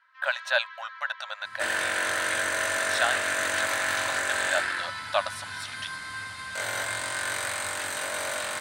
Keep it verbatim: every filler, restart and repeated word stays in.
കളിച്ചാൽ ഉൾപ്പെടുത്തുമെന്ന് കരുതി തടസ്സം സൃഷ്ടിച്ചു.